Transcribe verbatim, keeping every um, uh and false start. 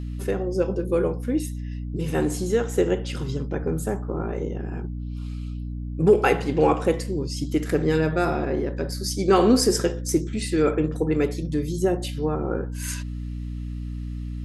faire onze heures de vol en plus, mais vingt-six heures, c'est vrai que tu reviens pas comme ça, quoi. Et, euh, bon, et puis bon, après tout, si tu es très bien là-bas, il n'y a pas de souci. Non, nous, ce serait, c'est plus euh, une problématique de visa, tu vois. euh,